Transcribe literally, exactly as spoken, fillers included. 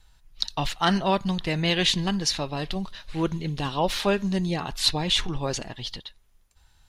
Auf Anordnung der Mährischen Landesverwaltung wurden im darauffolgenden Jahr zwei Schulhäuser errichtet.